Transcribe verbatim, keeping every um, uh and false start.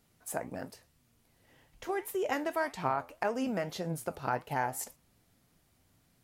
segment. Towards the end of our talk, Ellie mentions the podcast